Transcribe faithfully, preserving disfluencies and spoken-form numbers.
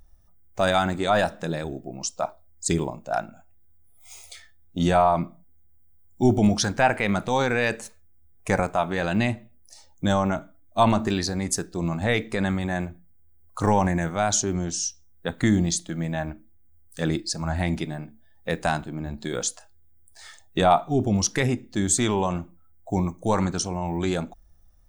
Tai ainakin ajattelee uupumusta silloin tällöin. Ja uupumuksen tärkeimmät oireet, kerrataan vielä ne. Ne on ammatillisen itsetunnon heikkeneminen, krooninen väsymys ja kyynistyminen, eli semmoinen henkinen etääntyminen työstä. Ja uupumus kehittyy silloin, kun kuormitus on ollut liian